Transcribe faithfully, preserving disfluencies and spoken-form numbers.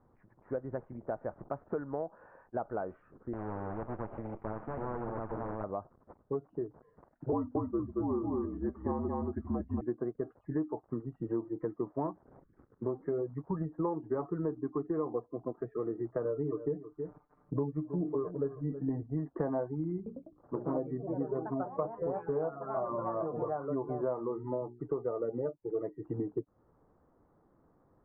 tu, tu as des activités à faire. C'est pas seulement la plage. Il y a des activités à faire, il y en a vraiment là-bas. Ok. Bon, pour le coup, euh, j'ai pris un autre que tu m'as dit, je vais te récapituler pour que tu me dises si j'ai oublié quelques points. Donc, euh, du coup, l'Islande, je vais un peu le mettre de côté, là, on va se concentrer sur les îles Canaries, ok, ok. Donc, du coup, euh, on a dit les îles Canaries, donc on a des billets d'avion pas trop chers, euh, on va prioriser un logement plutôt vers la mer pour une accessibilité